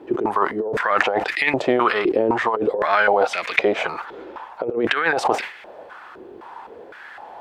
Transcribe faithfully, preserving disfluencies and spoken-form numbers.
to convert your project into an Android or iOS application. I'm going to be doing this with